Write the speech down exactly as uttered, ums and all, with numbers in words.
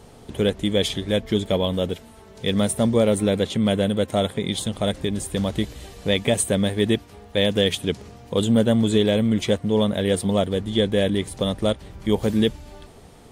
törətdiyi vəhşiliklər göz qabağındadır. Ermənistan bu ərazilərdəki mədəni və tarixi irsin xarakterini sistematik və qəsdən məhv edib və ya dəyişdirib. O cümlədən muzeylərin mülkiyyətində olan əlyazmalar və digər dəyərli eksponatlar yox edilib,